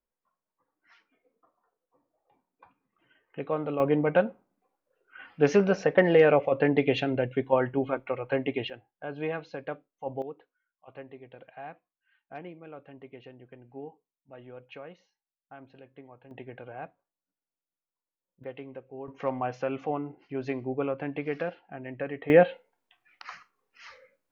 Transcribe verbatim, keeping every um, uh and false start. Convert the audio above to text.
Click on the login button. This is the second layer of authentication that we call two-factor authentication. As we have set up for both Authenticator app and email authentication, you can go by your choice. I am selecting Authenticator app, getting the code from my cell phone using Google Authenticator and enter it here.